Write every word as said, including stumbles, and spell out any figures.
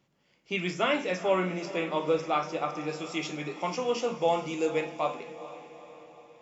He resigned as foreign minister in August last year after his association with the controversial bond dealer went public.